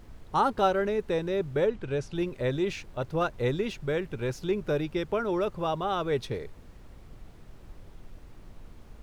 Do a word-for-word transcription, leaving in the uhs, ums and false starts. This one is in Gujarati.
આ કારણે તેને બેલ્ટ રેસલિંગ એલિશ અથવા એલિશ બેલ્ટ રેસલિંગ તરીકે પણ ઓળખવામાં આવે છે.